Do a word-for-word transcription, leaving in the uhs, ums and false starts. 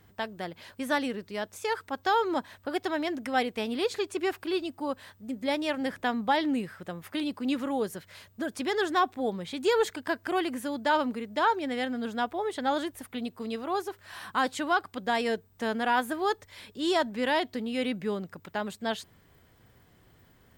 и так далее. Изолирует ее от всех, потом в какой-то момент говорит: я не лечу ли тебе в клинику для нервных там больных, там, в клинику неврозов, ну, тебе нужна помощь. И девушка, как кролик за удавом, говорит: да, мне, наверное, нужна помощь. Она ложится в клинику неврозов, а чувак подает на развод и отбирает у нее ребенка, потому что наш